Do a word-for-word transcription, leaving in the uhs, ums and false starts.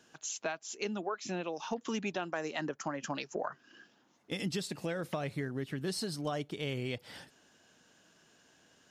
that's that's in the works, and it'll hopefully be done by the end of twenty twenty-four. And just to clarify here, Richard, this is like a